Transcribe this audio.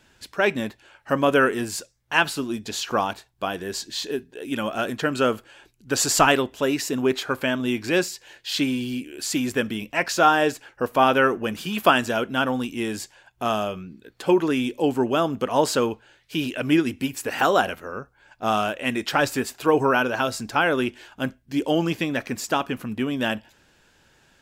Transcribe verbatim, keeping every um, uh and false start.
She's pregnant. Her mother is absolutely distraught by this. You know, uh, in terms of the societal place in which her family exists, she sees them being excised. Her father, when he finds out, not only is um, totally overwhelmed, but also he immediately beats the hell out of her. Uh, and it tries to throw her out of the house entirely. And the only thing that can stop him from doing that